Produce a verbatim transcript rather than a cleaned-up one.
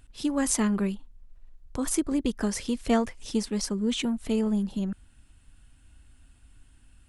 He was angry, possibly because he felt his resolution failing him.